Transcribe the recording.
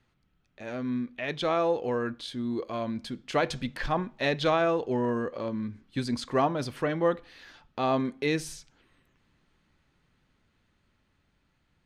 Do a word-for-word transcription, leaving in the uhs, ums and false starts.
um, agile or to um, to try to become agile or um, using Scrum as a framework um, is